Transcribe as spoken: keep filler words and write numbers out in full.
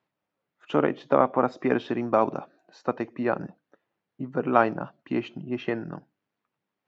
Wczoraj czytała po raz pierwszy Rimbauda, Statek pijany, i Verlaina, Pieśń jesienną.